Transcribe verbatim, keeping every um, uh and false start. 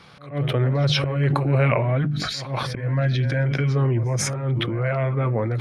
کانتون بچه‌های کوه آلپ ساخته مجید انتظامی با سنتور اردوان